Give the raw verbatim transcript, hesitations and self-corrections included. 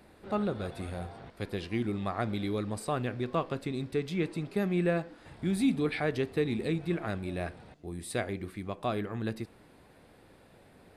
متطلباتها، فتشغيل المعامل والمصانع بطاقة إنتاجية كاملة يزيد الحاجة للأيدي العاملة ويساعد في بقاء العملة